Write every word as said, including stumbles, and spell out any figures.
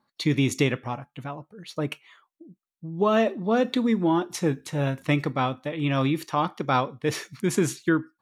to these data product developers? Like, what what do we want to to think about that? You know, you've talked about this. This is your